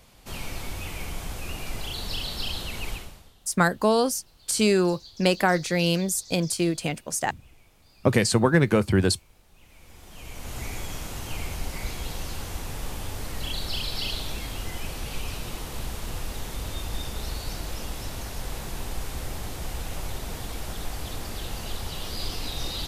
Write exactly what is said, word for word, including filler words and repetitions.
SMART goals to make our dreams into tangible steps. Okay, so we're going to go through this.